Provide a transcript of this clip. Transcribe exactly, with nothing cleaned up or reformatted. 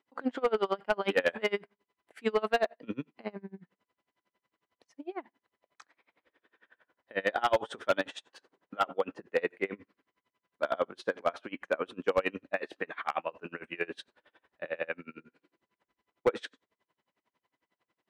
controller though, like I like yeah. the feel of it. Mm-hmm. Um, so yeah. Uh, I also finished that Wanted Dead game that I was saying last week that I was enjoying. It's been hammered in reviews, um, which